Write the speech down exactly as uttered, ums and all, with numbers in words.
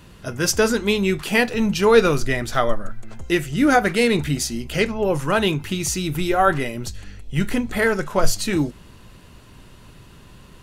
Uh, this doesn't mean you can't enjoy those games, however. If you have a gaming P C capable of running P C V R games, you can pair the Quest two